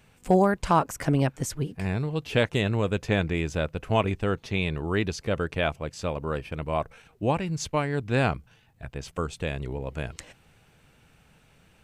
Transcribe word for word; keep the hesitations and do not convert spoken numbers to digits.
Four talks coming up this week. And we'll check in with attendees at the twenty thirteen Rediscover Catholic celebration about what inspired them at this first annual event.